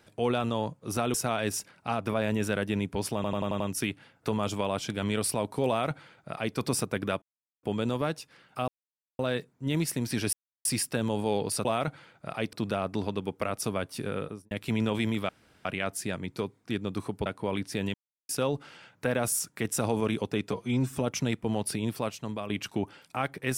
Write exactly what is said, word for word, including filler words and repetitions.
Oľano, za es a es a dvaja nezaradení poslanci Tomáš Valášek a Miroslav Kolár. Aj toto sa tak dá pomenovať, ale nemyslím si, že systémovo sa aj tu dá dlhodobo pracovať s nejakými novými variáciami. To jednoducho tá koalícia nemyslel. Teraz, keď sa hovorí o tejto inflačnej pomoci, inflačnom balíčku, ak es